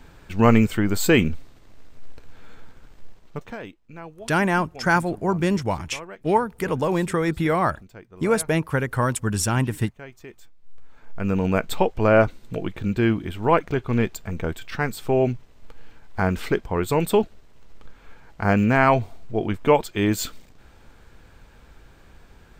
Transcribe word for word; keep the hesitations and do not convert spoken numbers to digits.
running through the scene. Okay, now dine out, travel, or binge watch, or get a low intro A P R. U S Bank credit cards were designed to fit it. And then on that top layer, what we can do is right click on it and go to transform and flip horizontal. And now what we've got is